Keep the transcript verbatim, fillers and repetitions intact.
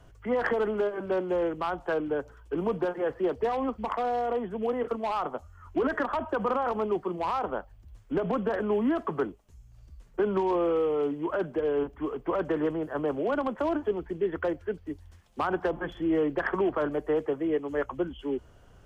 في اخر معناتها المده الرئاسيه نتاعو يصبح رئيس جمهوريه في المعارضه. ولكن حتى بالرغم انه في المعارضه لابد انه يقبل انه يؤدى تؤدى اليمين امامه. وانا ما نتصورش انه سي بيجي قايد سبسي معناتها باش يدخلوه في المتاهات هذه انه ما يقبلش